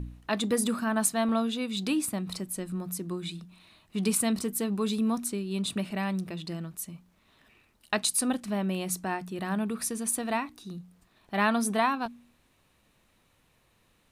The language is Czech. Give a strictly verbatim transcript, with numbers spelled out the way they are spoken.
Ač bezduchá na svém loži, vždy jsem přece v moci boží. Vždy jsem přece v boží moci, jenž mě chrání každé noci. Ač co mrtvé mi je spáti, ráno duch se zase vrátí. Ráno zdráva